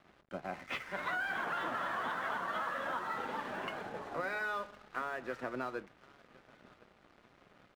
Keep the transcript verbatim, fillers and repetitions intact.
back. Well, I just have another